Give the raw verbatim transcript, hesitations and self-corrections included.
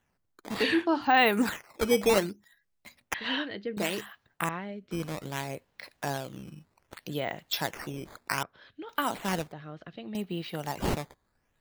Take you go home to the gym. You want a gym date? I do not like, um, yeah, tracksuits out. Not outside of the house. I think maybe if you're like